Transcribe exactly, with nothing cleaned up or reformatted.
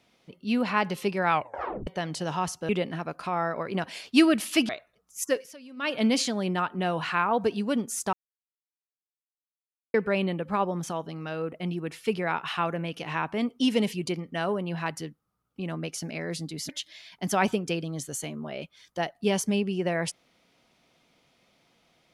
You had to figure out, get them to the hospital. You didn't have a car or, you know, you would figure right. So, so you might initially not know how, but you wouldn't stop your brain into problem solving mode and you would figure out how to make it happen, even if you didn't know and you had to, you know, make some errors and do such. And so I think dating is the same way that, yes, maybe there are